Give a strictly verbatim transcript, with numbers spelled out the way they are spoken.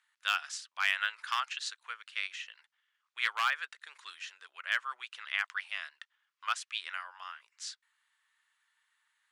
Thus, by an unconscious equivocation, we arrive at the conclusion that whatever we can apprehend must be in our minds.